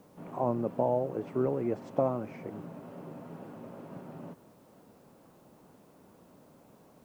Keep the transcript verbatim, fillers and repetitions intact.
on the ball is really astonishing.